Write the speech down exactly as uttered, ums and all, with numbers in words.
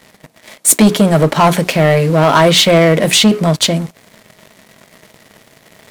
speaking of apothecary while I shared of sheep mulching.